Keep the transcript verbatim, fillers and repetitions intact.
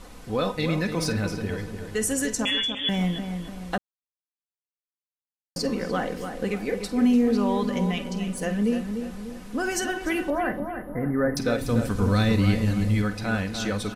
Well, Amy Nicholson has a theory. This is a time in most of your life. Like if you're twenty years old in nineteen seventy, movies have been pretty boring. Amy writes about film for Variety and the New York Times. She also